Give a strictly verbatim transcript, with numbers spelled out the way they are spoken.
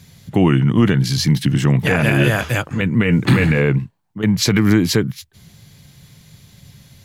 god en uddannelsesinstitution. Ja, ja, ja, ja. Men, men, men, øh, men så, det, så